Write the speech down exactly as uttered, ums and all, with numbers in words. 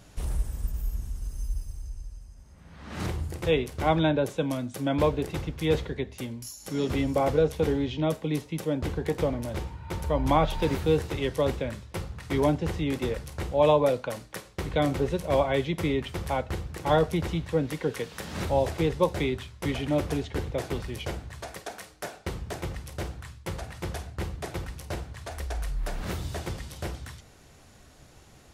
Hey, I'm Landell Simmons, member of the T T P S cricket team. We will be in Barbados for the Regional Police T twenty cricket tournament from March thirty-first to April tenth. We want to see you there. All are welcome. You can visit our I G page at R P T twenty Cricket or Facebook page Regional Police Cricket Association.